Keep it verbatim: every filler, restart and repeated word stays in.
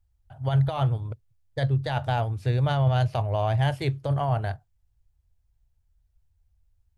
วันก่อนผมจตุจักรอะผมซื้อมาประมาณสองร้อยห้าสิบต้นอ่อนอ่ะ